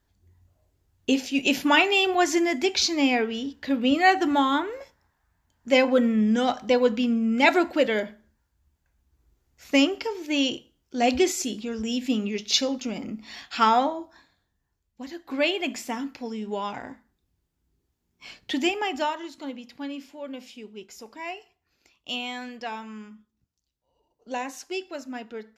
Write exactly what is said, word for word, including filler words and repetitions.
If you, if my name was in a dictionary, Karina the mom, there would not, there would be never quitter. Think of the legacy you're leaving your children. How, what a great example you are. Today, my daughter is going to be twenty-four in a few weeks, okay? And um, last week was my birthday.